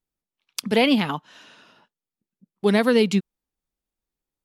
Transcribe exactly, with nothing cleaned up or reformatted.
But anyhow, whenever they do